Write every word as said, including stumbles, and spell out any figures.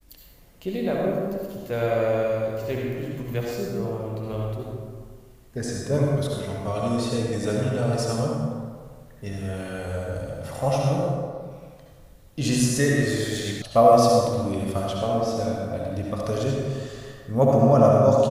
Quelle est la mort qui t'a qui t'a le plus bouleversé dans, dans Naruto? Et c'est dingue parce que j'en parlais aussi avec des amis là récemment. Et euh, franchement, j'hésitais, j'ai j'ai pas réussi à en trouver, enfin, j'ai pas réussi à, à les partager. Mais moi, pour moi, la mort